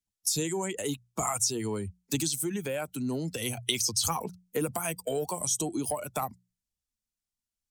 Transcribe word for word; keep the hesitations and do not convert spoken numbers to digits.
Takeaway er ikke bare takeaway. Det kan selvfølgelig være, at du nogle dage har ekstra travlt, eller bare ikke orker at stå i røg og damp.